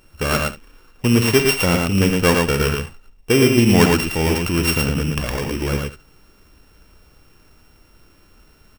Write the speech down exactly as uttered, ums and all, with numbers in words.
that, when the ship stopped and they felt better, they would be more disposed to return to mentality life.